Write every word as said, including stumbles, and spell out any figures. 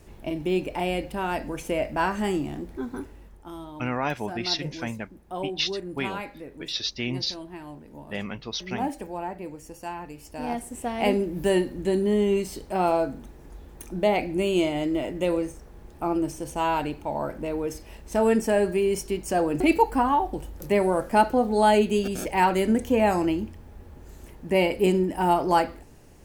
and big ad type were set by hand. Uh-huh. Um, On arrival, they soon find a beached whale which sustains them until spring. Most of what I did was society stuff. Yeah, society. And the the news uh, back then, there was on the society part, there was so and so visited so and people called. There were a couple of ladies out in the county that in uh, like